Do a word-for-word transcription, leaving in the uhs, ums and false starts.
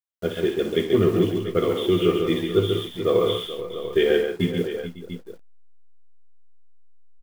Ha estat també conegut per als seus artistes de les teatites.